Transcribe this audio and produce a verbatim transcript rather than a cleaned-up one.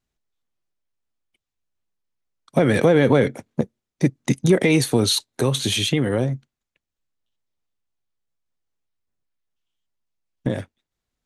Wait a minute, wait a minute, wait. wait. Th- th- Your ace was Ghost of Tsushima, right? Yeah.